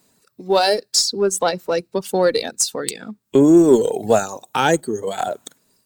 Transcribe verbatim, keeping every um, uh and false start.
What was life like before dance for you? Ooh, well, I grew up